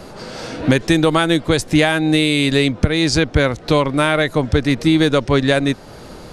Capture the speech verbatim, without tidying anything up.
mettendo mano in questi anni le imprese per tornare competitive dopo gli anni